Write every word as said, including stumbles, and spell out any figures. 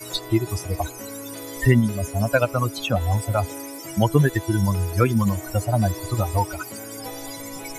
知っているとすれば、天にいますあなた方の父はなおさら、求めてくる者に良いものをくださらないことがあろうか。